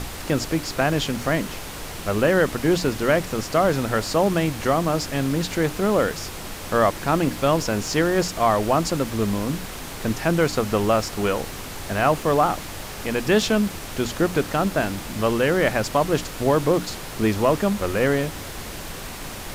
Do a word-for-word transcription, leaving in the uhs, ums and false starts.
He can speak Spanish and French. Valeria produces, directs, and stars in her soulmate dramas and mystery thrillers. Her upcoming films and series are Once on a Blue Moon, Contenders of the Lust Will, and Hell for Love. In addition to scripted content, Valeria has published four books. Please welcome Valeria